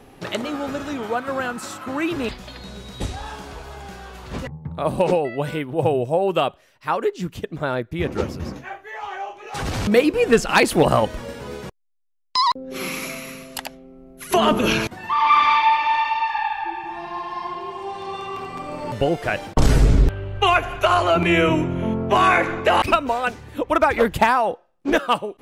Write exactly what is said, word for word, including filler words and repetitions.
And they will literally run around screaming. Oh, wait, whoa, hold up. How did you get my I P addresses? F B I, open up! Maybe this ice will help. Father! Bowl cut. Bartholomew! Bartholomew! Come on! What about your cow? No!